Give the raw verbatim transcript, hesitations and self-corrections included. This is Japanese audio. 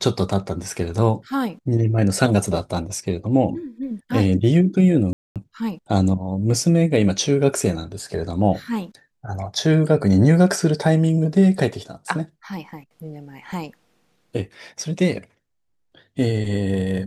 ちょっと経ったんですけれど、はい。にねんまえのさんがつだったんですけれども、うんうん、はい。えー理由というのが、はい。あの、娘が今中学生なんですけれども、はい。あの、中学に入学するタイミングで帰ってきたんですあ、ね。はいはい。にねんまえ。はい。え、それで、え